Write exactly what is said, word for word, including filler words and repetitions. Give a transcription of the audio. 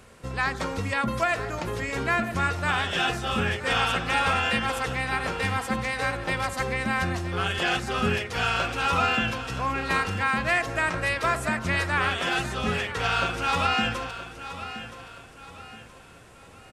La lluvia fue tu final fatal. Payaso de carnaval. Te vas a quedar, te vas a quedar, te vas a quedar. Payaso de carnaval. Con la careta te vas a quedar. Payaso de carnaval.